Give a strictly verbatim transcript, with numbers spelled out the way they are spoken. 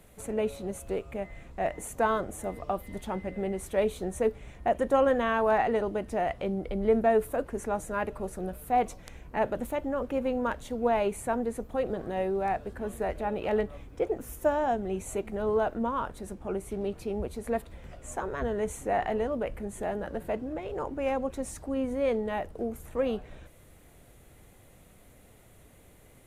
isolationistic uh, uh, stance of, of the Trump administration. So uh, the dollar now uh, a little bit uh, in, in limbo. Focus last night, of course, on the Fed, uh, but the Fed not giving much away. Some disappointment, though, uh, because uh, Janet Yellen didn't firmly signal uh, March as a policy meeting, which has left some analysts uh, a little bit concerned that the Fed may not be able to squeeze in uh, all three